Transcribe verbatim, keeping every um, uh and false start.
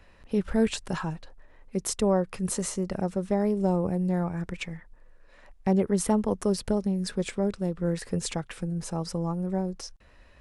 He approached the hut. Its door consisted of a very low and narrow aperture, and it resembled those buildings which road laborers construct for themselves along the roads.